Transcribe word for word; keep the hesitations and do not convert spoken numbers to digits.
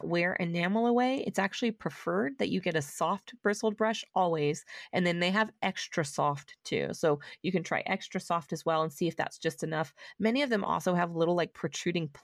wear enamel away, it's actually preferred that you get a soft bristled brush always. And then they have extra soft too. So you can try extra soft as well and see if that's just enough. Many of them also have little like protruding